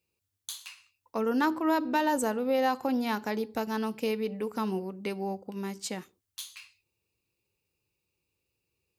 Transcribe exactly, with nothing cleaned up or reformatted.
Olunaku lwa bbalaza lubeerako nnyo akalippagano k'ebidduka mu budde bw'oku makya.